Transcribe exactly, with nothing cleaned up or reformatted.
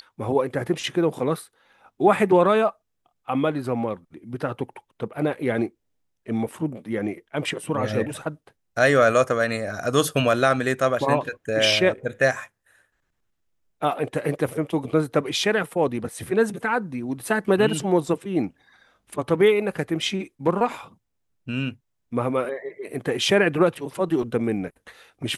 ما هو انت هتمشي كده وخلاص. واحد ورايا عمال يزمر لي بتاع توك توك، طب انا يعني المفروض يعني امشي بسرعه عشان يعني ادوس حد؟ ايوه، اللي هو طب يعني ادوسهم ولا اعمل ايه طب ما عشان انت هو الشارع، ت- ترتاح. اه انت انت فهمت وجهه نظري. طب الشارع فاضي بس في ناس بتعدي، ودي ساعه مدارس امم. وموظفين، فطبيعي انك هتمشي بالراحه. امم. مهما انت الشارع دلوقتي فاضي قدام منك، مش